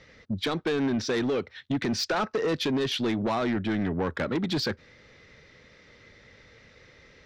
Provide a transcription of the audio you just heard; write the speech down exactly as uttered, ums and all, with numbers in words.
jump in and say, look, you can stop the itch initially while you're doing your workout. Maybe just say,